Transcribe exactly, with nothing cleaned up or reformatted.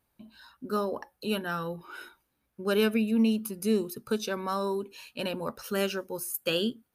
Go, you know, whatever you need to do to put your mode in a more pleasurable state.